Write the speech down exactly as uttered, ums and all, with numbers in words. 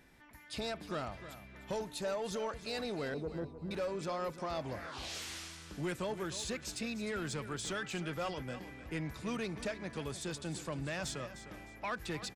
campgrounds, hotels, or anywhere that mosquitoes are a problem. With over sixteen years of research and development, including technical assistance from NASA, Arctic's